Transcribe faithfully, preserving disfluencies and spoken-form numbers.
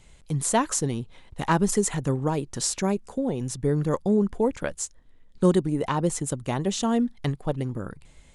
In Saxony, the abbesses had the right to strike coins bearing their own portraits, notably the abbesses of Gandersheim and Quedlinburg.